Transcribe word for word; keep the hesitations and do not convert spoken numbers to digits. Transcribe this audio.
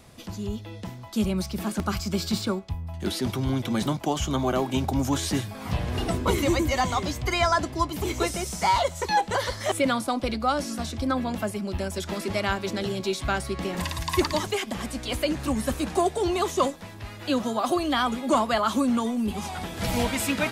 Ricky, queremos que faça parte deste show. Eu sinto muito, mas não posso namorar alguém como você. Você vai ser a nova estrela do Clube cinquenta e sete. Se não são perigosos, acho que não vão fazer mudanças consideráveis na linha de espaço e tempo. Se for verdade que essa intrusa ficou com o meu show, eu vou arruiná-lo igual ela arruinou o meu. Clube cinquenta